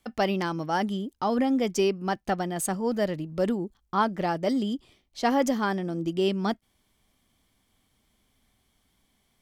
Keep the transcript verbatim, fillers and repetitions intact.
ಪರಿಣಾಮವಾಗಿ ಔರಂಗಜೇಬ್ ಮತ್ತವನ ಸಹೋದರರಿಬ್ಬರೂ ಆಗ್ರಾದಲ್ಲಿ ಷಹಜಹಾನನೊಂದಿಗೆ ಮತ್ತೆ